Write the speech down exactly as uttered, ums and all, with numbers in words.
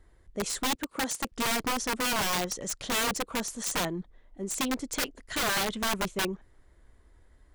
They sweep across the gladness of our lives as clouds across the sun, and seem to take the colour out of everything.